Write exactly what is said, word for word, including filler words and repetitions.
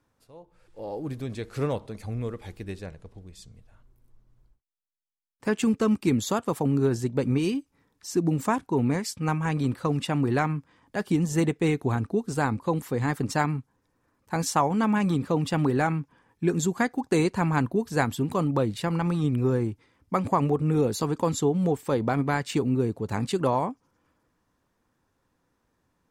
Theo Trung tâm Kiểm soát và Phòng ngừa Dịch bệnh Mỹ, sự bùng phát của MERS năm hai không một lăm đã khiến giê đê pê của Hàn Quốc giảm không phẩy hai phần trăm. Tháng sáu năm hai không một lăm, lượng du khách quốc tế thăm Hàn Quốc giảm xuống còn bảy trăm năm mươi nghìn người, bằng khoảng một nửa so với con số một phẩy ba mươi ba triệu người của tháng trước đó.